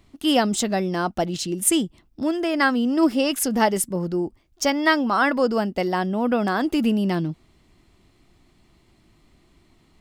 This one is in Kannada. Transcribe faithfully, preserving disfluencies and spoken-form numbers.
ಬಾಕಿ ಅಂಶಗಳ್ನ ಪರಿಶೀಲ್ಸಿ ಮುಂದೆ ನಾವ್ ಇನ್ನೂ ಹೇಗ್ ಸುಧಾರಿಸ್ಬಹುದು, ಚೆನ್ನಾಗ್ ಮಾಡ್ಬೋದು ಅಂತೆಲ್ಲ ನೋಡೋಣ ಅಂತಿದೀನಿ ನಾನು.